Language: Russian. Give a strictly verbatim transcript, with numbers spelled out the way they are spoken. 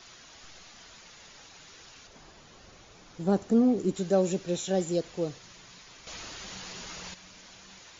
Воткнул и туда уже пришь розетку.